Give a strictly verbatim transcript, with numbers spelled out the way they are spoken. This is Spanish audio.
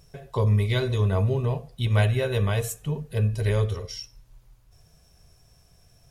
con Miguel de Unamuno y María de Maeztu, entre otros.